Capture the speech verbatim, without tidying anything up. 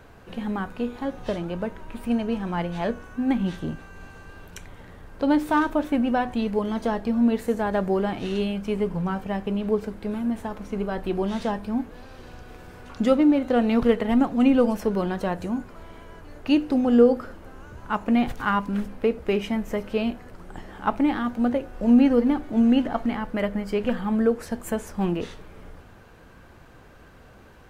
कि हम आपकी हेल्प करेंगे, बट किसी ने भी हमारी हेल्प नहीं की। तो मैं साफ़ और सीधी बात ये बोलना चाहती हूँ, मेरे से ज़्यादा बोला ये चीज़ें घुमा फिरा के नहीं बोल सकती हूँ मैं मैं साफ़ और सीधी बात ये बोलना चाहती हूँ, जो भी मेरी तरह न्यू क्रिएटर है मैं उन्हीं लोगों से बोलना चाहती हूँ कि तुम लोग अपने आप पे पेशेंस रखें, अपने आप मतलब उम्मीद होती है ना, उम्मीद अपने आप में रखनी चाहिए कि हम लोग सक्सेस होंगे।